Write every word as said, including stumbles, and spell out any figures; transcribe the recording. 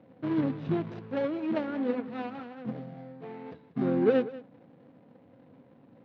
The chips played on your heart. Well,